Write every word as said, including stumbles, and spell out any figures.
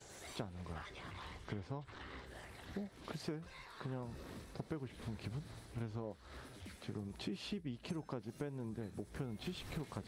쉽지 않은 거야. 그래서 어? 글쎄 그냥 더 빼고 싶은 기분? 그래서 지금 칠십이 킬로그램까지 뺐는데 목표는 칠십 킬로그램까지